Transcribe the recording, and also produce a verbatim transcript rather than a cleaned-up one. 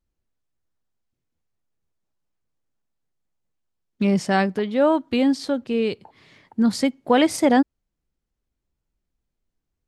Exacto, yo pienso que no sé cuáles serán.